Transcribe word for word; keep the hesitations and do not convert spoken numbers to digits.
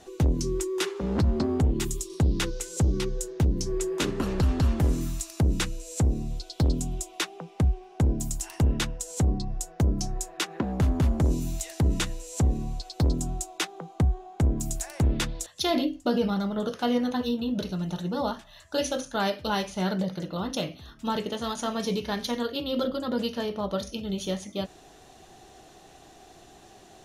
Jadi, bagaimana menurut kalian tentang ini? Beri komentar di bawah. Klik subscribe, like, share, dan klik lonceng. Mari kita sama-sama jadikan channel ini berguna bagi K-popers Indonesia. Sekian.